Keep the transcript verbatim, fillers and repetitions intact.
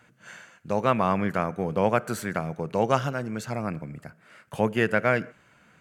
너가 마음을 다하고 너가 뜻을 다하고 너가 하나님을 사랑하는 겁니다. 거기에다가